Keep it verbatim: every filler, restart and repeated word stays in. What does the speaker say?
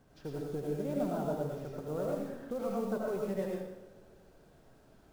что в истории время, мы об этом еще поговорим, тоже был такой интерес.